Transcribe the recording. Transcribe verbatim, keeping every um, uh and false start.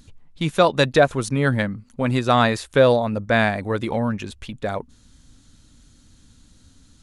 He felt that death was near him when his eyes fell on the bag where the oranges peeped out.